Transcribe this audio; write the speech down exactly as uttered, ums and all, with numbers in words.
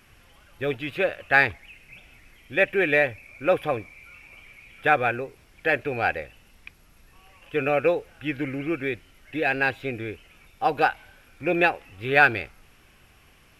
ယုံကြည်ချက်အတိုင်းလက်တွေ့လဲလှုပ်ဆောင်ကြပါလို့တိုက်တွန်းပါတယ်ကျွန်တော်တို့ပြည်သူလူထုတွေဒီအာဏာရှင်တွေအောက်ကလွတ်မြောက်ကြရမယ်